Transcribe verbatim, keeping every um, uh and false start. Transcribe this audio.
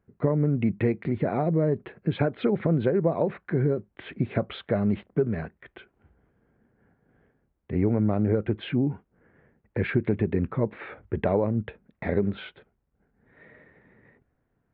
kommen die tägliche Arbeit. Es hat so von selber aufgehört, ich hab's gar nicht bemerkt. Der junge Mann hörte zu, er schüttelte den Kopf, bedauernd, ernst.